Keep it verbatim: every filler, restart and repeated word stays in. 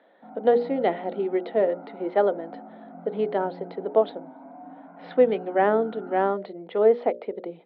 But no sooner had he returned to his element than he darted to the bottom, swimming round and round in joyous activity,